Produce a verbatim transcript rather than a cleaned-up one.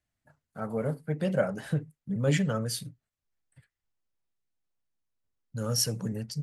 Agora foi pedrada. Não imaginava isso. Nossa, é bonito.